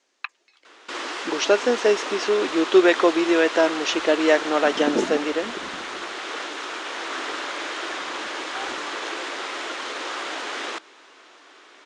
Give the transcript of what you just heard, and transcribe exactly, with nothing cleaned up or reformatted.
Gustatzen zaizkizu YouTubeko bideoetan musikariak nola janzten diren?